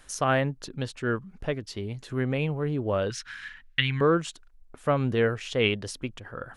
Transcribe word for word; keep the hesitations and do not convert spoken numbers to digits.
signed Mister Peggotty to remain where he was, and emerged from their shade to speak to her.